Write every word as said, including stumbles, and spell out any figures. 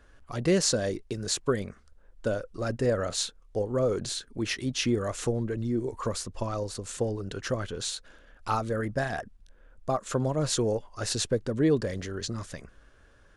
I dare say in the spring, the laderas, or roads, which each year are formed anew across the piles of fallen detritus, are very bad, but from what I saw, I suspect the real danger is nothing.